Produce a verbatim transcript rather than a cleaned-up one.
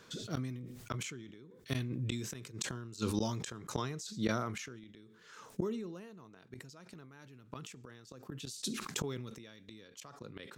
I mean, I'm sure you do. And do you think in terms of long-term clients? Yeah, I'm sure you do. Where do you land on that? Because I can imagine a bunch of brands, like we're just toying with the idea, chocolate makers.